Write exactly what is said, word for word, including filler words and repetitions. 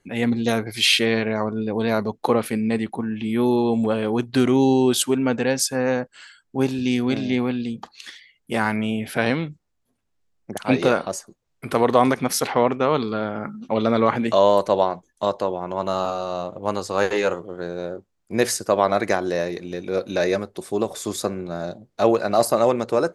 أيام اللعب في الشارع وال- ولعب الكرة في النادي كل يوم و- والدروس والمدرسة واللي واللي امم. واللي يعني فاهم. ده حقيقة انت حصل. انت برضو عندك نفس الحوار ده ولا ولا انا لوحدي؟ اه طبعا، اه طبعا، وانا وانا صغير، آه، نفسي طبعا ارجع ل... ل... لايام الطفولة، خصوصا آه، اول انا اصلا اول ما اتولدت